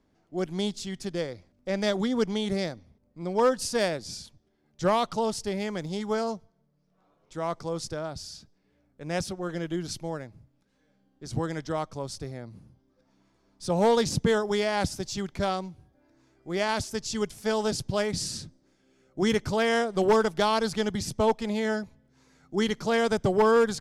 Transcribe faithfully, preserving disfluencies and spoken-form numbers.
would meet you today and that we would meet him. And the word says, draw close to him and he will draw close to us. And that's what we're going to do this morning, is we're going to draw close to him. So Holy Spirit, we ask that you would come. We ask that you would fill this place. We declare the word of God is going to be spoken here. We declare that the word is